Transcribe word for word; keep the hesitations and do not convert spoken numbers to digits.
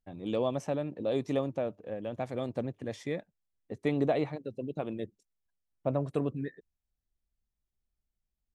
يعني اللي هو مثلا الاي او تي، لو انت لو انت عارف اللي هو انترنت الاشياء، التنج ده اي حاجه انت بتربطها بالنت. فانت ممكن تربط ن-